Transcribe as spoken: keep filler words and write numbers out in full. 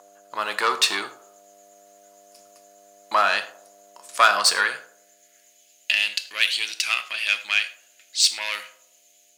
I'm going to go to my files area, and right here at the top I have my smaller